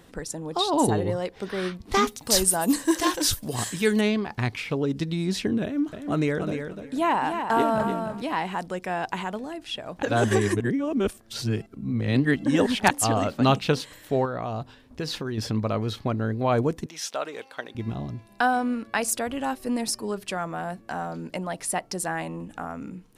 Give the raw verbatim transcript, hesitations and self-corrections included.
person, which oh, Saturday Night Brigade plays on. That's what your name actually. Did you use your name on the air? On the air there? Yeah, yeah, um, yeah. yeah. I had like a I had a live show. That's really uh, not just for uh, this reason, but I was wondering why. What did you study at Carnegie Mellon? Um, I started off in their School of Drama um, in like set design. Um,